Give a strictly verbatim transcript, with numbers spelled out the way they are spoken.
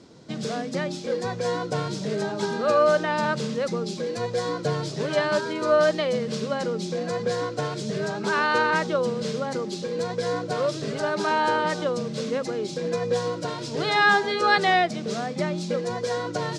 We are the one